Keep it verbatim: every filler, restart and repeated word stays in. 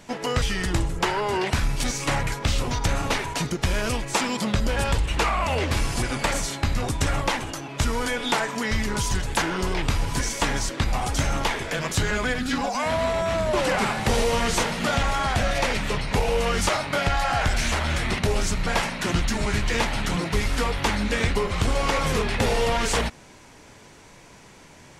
Just like a showdown, keep the pedal to the metal. No, we're the best, no doubt. Doing it like we used to do. This is our town, and I'm telling you all. The boys are back. The boys are back. The boys are back. Gonna do it again. Gonna wake up the neighborhood. The boys are